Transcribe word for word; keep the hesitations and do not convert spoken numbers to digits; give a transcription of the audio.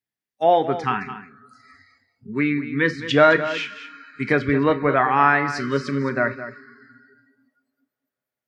all the time. We misjudge because we look with our eyes and listen with our